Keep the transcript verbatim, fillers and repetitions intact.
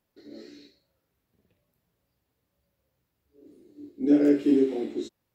Nere kile konpus